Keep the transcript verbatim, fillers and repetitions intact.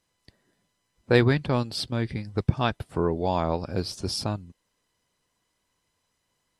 They went on smoking the pipe for a while as the sun